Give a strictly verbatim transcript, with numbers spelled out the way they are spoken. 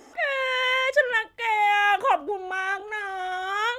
แกฉันรักแกขอบคุณมากนะ